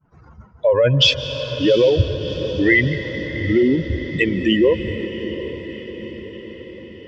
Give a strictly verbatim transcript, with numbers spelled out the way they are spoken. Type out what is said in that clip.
Orange, yellow, green, blue, indigo.